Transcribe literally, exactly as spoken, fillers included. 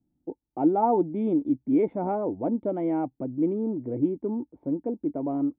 अल्लाउद्दीन् इत्येषः वञ्चनया पद्मिनीं ग्रहीतुं सङ्कल्पितवान्